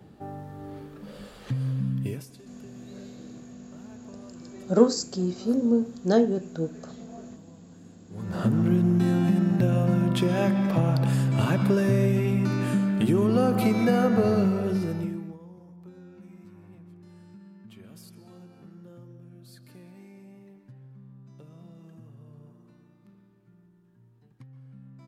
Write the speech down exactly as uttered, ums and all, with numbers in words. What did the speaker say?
Русские фильмы на ютуб. one hundred million dollar jackpot I played your lucky numbers and you won't believe just what numbers came up.